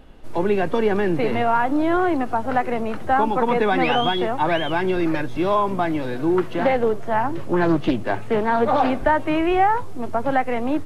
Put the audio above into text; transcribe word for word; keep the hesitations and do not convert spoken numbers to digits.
¿Obligatoriamente? Sí, me baño y me paso la cremita. ¿Cómo, ¿cómo te bañas? Baño, a ver, baño de inmersión, baño de ducha. De ducha. Una duchita. Sí, una duchita tibia, me paso la cremita.